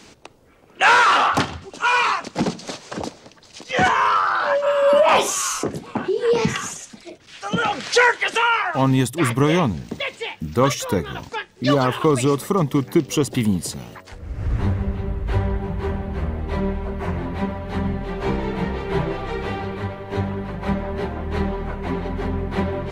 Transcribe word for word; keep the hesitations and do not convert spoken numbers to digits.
On jest uzbrojony. Dość tego. Ja wchodzę od frontu, ty przez piwnicę.